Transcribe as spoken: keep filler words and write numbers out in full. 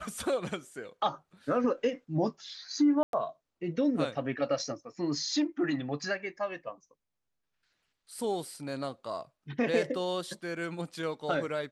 そうなんですよ。あ、なるほど。え、餅は、え、どんなはい。食べ方したんですか？そのシンプルに餅だけ食べたんですか？そうっすね、なんか、冷凍してる餅をこう、はい。フライ